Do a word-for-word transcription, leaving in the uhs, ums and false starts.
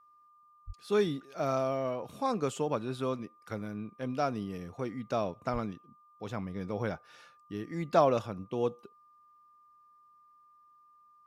所以呃，换个说法就是说，你可能 M 大你也会遇到，当然你我想每个人都会啦，也遇到了很多